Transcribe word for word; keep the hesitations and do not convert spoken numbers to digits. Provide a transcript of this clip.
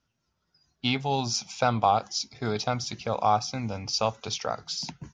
Evil's fembots, who attempts to kill Austin then self-destructs.